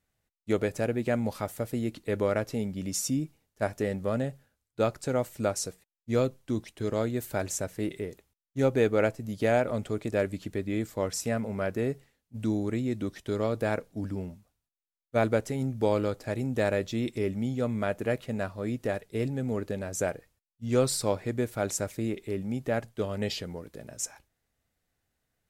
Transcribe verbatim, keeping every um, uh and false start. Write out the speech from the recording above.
یا بهتره بگم مخفف یک عبارت انگلیسی تحت عنوان Doctor of Philosophy یا دکترای فلسفه علم، یا به عبارت دیگر آنطور که در ویکی‌پدیای فارسی هم اومده دوره دکترا در علوم. و البته این بالاترین درجه علمی یا مدرک نهایی در علم مورد نظره یا صاحب فلسفه علمی در دانش مورد نظر.